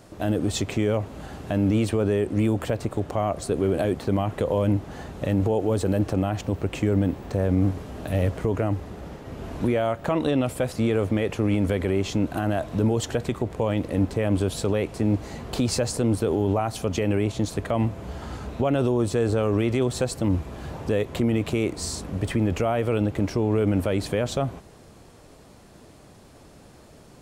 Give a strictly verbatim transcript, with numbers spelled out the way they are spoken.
And it was secure, and these were the real critical parts that we went out to the market on in what was an international procurement um, uh, programme. We are currently in our fifth year of Metro reinvigoration, and at the most critical point in terms of selecting key systems that will last for generations to come. One of those is our radio system that communicates between the driver and the control room and vice versa.